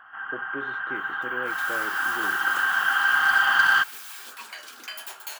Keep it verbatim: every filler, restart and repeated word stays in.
ポップスステージ、それは一体どうですか？